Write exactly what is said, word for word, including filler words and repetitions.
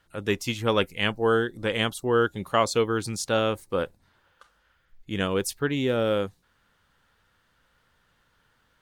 Uh, they teach you how like amp work, the amps work and crossovers and stuff. But, you know, it's pretty... Uh,